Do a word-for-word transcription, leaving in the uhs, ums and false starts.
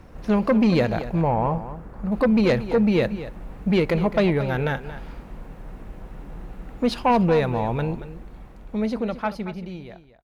แล้วก็เบียดอ่ะหมอแล้วก็เบียดก็เบียดเบียดกันเข้าไปอยู่อย่างนั้นน่ะไม่ชอบเลยอ่ะหมอมันมันไม่ใช่คุณภาพชีวิตที่ดีอ่ะ